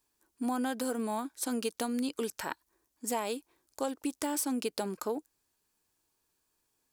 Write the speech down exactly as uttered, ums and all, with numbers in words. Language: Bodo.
मनधर्म संगीतमनि उल्था, जाय कल्पिता संगीतमखौ